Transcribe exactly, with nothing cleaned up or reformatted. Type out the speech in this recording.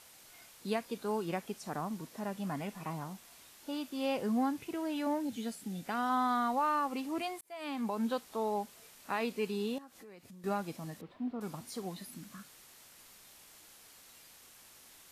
이 학기도 일 학기처럼 무탈하기만을 바라요. 헤이디의 응원 필요해용 해주셨습니다. 와, 우리 효린쌤 먼저 또 아이들이 학교에 등교하기 전에 또 청소를 마치고 오셨습니다.